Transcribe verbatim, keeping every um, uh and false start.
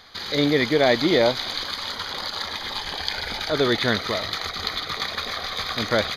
and you get a good idea of the return flow and pressure.